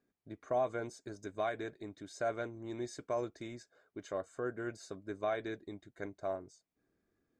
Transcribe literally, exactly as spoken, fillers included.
The province is divided into seven municipalities which are further subdivided into cantons.